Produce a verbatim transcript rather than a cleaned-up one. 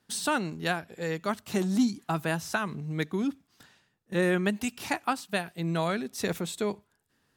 sådan, jeg øh, godt kan lide at være sammen med Gud. Øh, men det kan også være en nøgle til at forstå,